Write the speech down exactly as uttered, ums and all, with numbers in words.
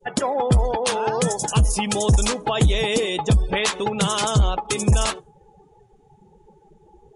ਅਸੀਂ ਮੌਤ ਨੂੰ ਪਾਈਏ ਜੱਫੇ ਤੂੰ ਨਾ ਤਿੰਨਾ